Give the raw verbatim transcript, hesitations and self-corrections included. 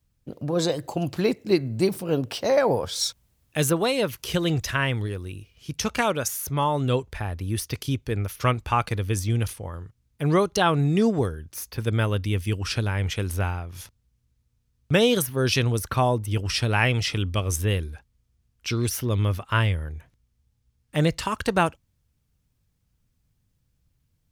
was a completely different chaos. As a way of killing time, really, he took out a small notepad he used to keep in the front pocket of his uniform and wrote down new words to the melody of Yerushalayim Shel Zahav. Meir's version was called Yerushalayim Shel Barzel, Jerusalem of Iron. And it talked about